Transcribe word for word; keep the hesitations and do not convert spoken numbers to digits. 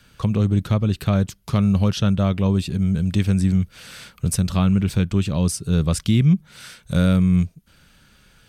kommt auch über die Körperlichkeit, kann Holstein da, glaube ich, im, im defensiven oder zentralen Mittelfeld durchaus äh, was geben. Ähm,